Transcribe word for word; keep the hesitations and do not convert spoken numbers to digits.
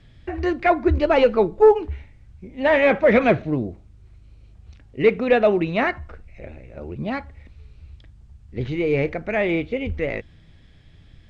del cau que en davall a qualcun, la posa més flu. Le cura d'Aurignac, Aurignac, le si deia que per allà,